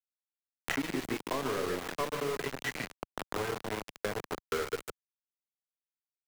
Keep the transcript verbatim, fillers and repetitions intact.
He is the honorary Commodore-in-Chief of Royal Navy Medical Service.